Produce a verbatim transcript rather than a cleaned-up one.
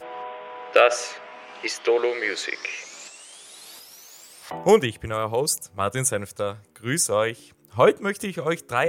Das ist Dolo Music. Und ich bin euer Host, Martin Senfter. Grüß euch. Heute möchte ich euch drei